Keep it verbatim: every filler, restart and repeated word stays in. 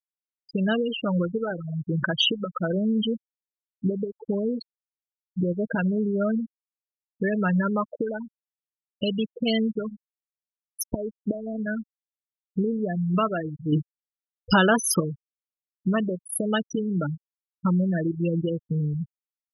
kiine abeshongozi barungi nka Sheebah Karungi, Bebe Cool, Jose Chameleon, Rema Namakula, Eddy Kenzo, Spice Diana, Lilian Mbabazi, Pallaso, Madex Sematimba hamwe na Lydia Njesimbi.